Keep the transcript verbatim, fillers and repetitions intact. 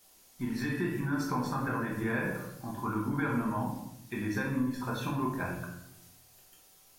Ils étaient une instance intermédiaire entre le gouvernement et les administrations locales.